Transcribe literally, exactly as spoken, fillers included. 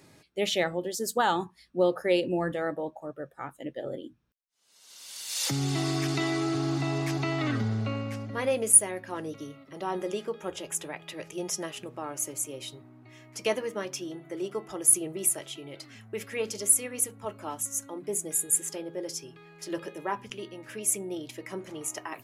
their shareholders as well, will create more durable corporate profitability. My name is Sarah Carnegie, and I'm the Legal Projects Director at the International Bar Association. Together with my team, the Legal Policy and Research Unit, we've created a series of podcasts on business and sustainability to look at the rapidly increasing need for companies to act